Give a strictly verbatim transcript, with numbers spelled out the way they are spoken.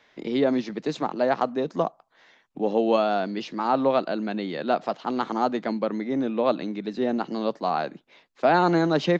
هي مش بتسمح لاي حد يطلع وهو مش معاه اللغة الألمانية، لا، فاتحة لنا احنا عادي كمبرمجين اللغة الإنجليزية إن احنا نطلع عادي. فيعني أنا شايف